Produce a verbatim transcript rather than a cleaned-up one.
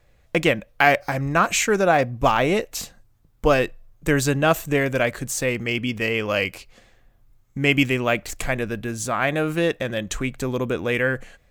again, I, I'm not sure that I buy it, but there's enough there that I could say maybe they like, maybe they liked kind of the design of it and then tweaked a little bit later.